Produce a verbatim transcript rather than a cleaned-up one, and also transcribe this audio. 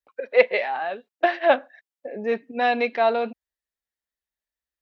अरे यार जितना निकालो